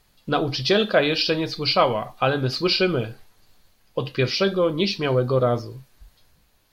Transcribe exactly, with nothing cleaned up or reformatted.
Nauczycielka jeszcze nie słyszała, ale my słyszymy. Od pierwszego nieśmiałego razu.